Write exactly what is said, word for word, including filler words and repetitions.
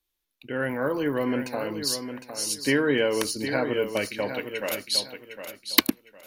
During early Roman times, Styria was inhabited by Celtic tribes.